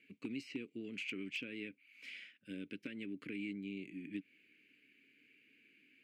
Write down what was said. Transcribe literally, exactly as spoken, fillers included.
Комісія ООН, що вивчає питання в Україні від